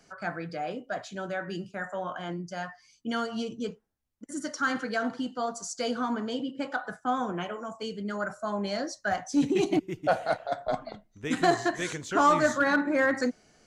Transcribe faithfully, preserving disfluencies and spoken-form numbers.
work every day, but, you know, they're being careful. And, uh, you know, you, you, this is a time for young people to stay home and maybe pick up the phone. I don't know if they even know what a phone is, but they can, they can certainly call their grandparents and